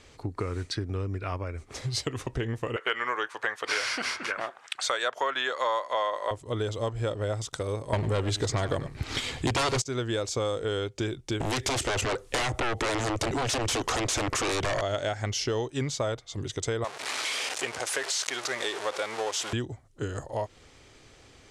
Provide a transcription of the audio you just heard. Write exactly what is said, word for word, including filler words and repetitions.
kunne gøre det til noget af mit arbejde. Så du får penge for det. Ja, nu når du ikke får penge for det. Ja. Så jeg prøver lige at, at, at, at læse op her, hvad jeg har skrevet om, hvad vi skal snakke om. I dag der stiller vi altså øh, det, det vigtige spørgsmål. Er Bo Burnham den ultimative content creator, og er, er hans show Insight, som vi skal tale om, en perfekt skildring af, hvordan vores liv øh, og